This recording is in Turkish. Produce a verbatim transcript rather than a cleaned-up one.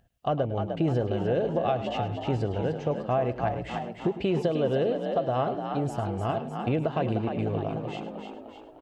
Adamın pizzaları, bu aşçının pizzaları çok harikaymış. Bu pizzaları tadan insanlar bir daha gelip yiyorlarmış.